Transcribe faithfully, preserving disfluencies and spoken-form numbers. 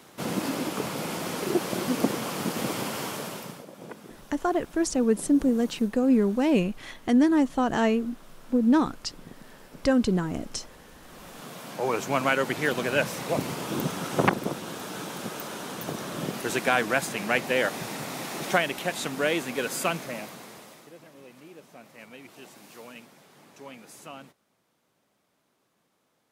I thought at first I would simply let you go your way, and then I thought I would not. Don't deny it. Oh, there's one right over here. Look at this. Look. There's a guy resting right there. He's trying to catch some rays and get a suntan. He doesn't really need a suntan. Maybe he's just enjoying, enjoying the sun.